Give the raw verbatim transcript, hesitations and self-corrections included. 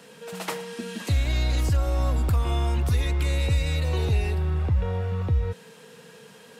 It's so complicated.